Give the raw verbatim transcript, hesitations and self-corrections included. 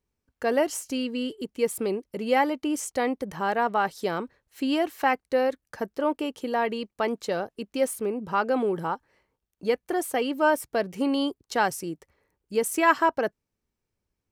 colours TV इत्यस्मिन् reality stunt धारावाह्यां ऴियर् ऴ्याक्टर् खत्रों के खिलाडी पञ्च इत्यस्मिन् भागमूढा, यत्र सैव स्पर्धिनी चासीत्, यस्याः प्र